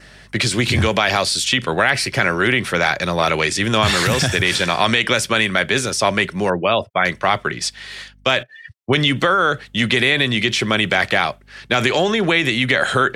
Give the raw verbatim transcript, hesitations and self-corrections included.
because we can yeah. go buy houses cheaper. We're actually kind of rooting for that in a lot of ways. Even though I'm a real estate agent, I'll make less money in my business. I'll make more wealth buying properties. But when you BRRRR, you get in and you get your money back out. Now, the only way that you get hurt